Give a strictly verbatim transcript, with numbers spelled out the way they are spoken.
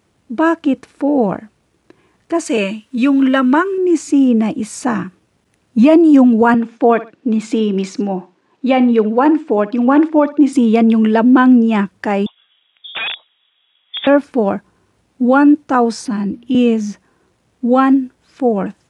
Bakit four? Kasi yung lamang ni C na isa, yan yung one-fourth ni C mismo. Yan yung one-fourth. Yung one-fourth ni C, yan yung lamang niya kay. Therefore, one thousand is one-fourth.